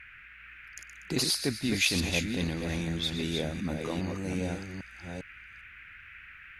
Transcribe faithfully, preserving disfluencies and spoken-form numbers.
Distribution had been arranged via Magnolia